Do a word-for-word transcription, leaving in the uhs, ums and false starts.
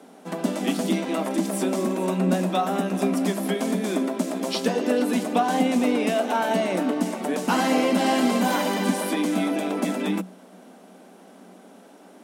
Ich ging auf dich zu und ein Wahnsinnsgefühl stellte sich bei mir ein. Für eine Nacht ist sie